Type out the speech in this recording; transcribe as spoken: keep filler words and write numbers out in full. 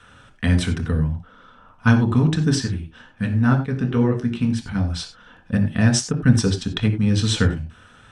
answered the girl. "I will go to the city and knock at the door of the king's palace and ask the princess to take me as a servant.